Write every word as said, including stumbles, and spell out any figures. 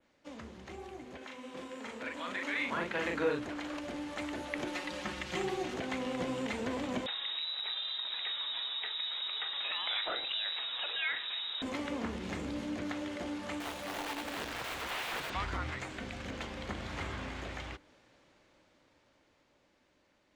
My kind of girl.